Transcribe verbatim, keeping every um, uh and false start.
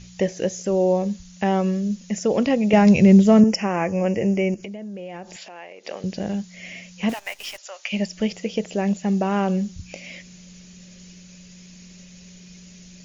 das ist so, ähm, ist so untergegangen in den Sonntagen und in den in der Mehrzeit. Und äh, ja, da merke ich jetzt so, okay, das bricht sich jetzt langsam Bahn.